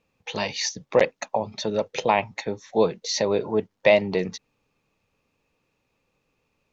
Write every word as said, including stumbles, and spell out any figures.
place the brick onto the plank of wood so it would bend into